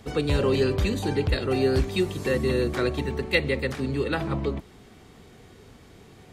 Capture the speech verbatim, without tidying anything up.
punya Royal Queue. So dekat Royal Queue kita ada, kalau kita tekan dia akan tunjuklah apa